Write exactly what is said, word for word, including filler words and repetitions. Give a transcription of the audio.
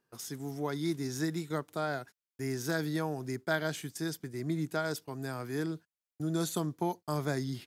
Si vous voyez des hélicoptères, des avions, des parachutistes et des militaires se promener en ville, nous ne sommes pas envahis.